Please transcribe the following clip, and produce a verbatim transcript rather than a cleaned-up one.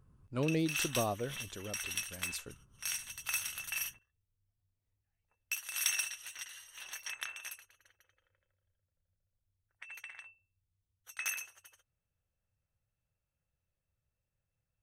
No need to bother, interrupted Ransford.